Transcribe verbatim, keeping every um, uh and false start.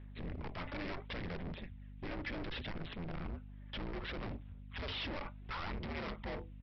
뭐 박상혁적이라든지 이런 표현도 쓰지 않습니다. 전국서는 허씨와 반동이라고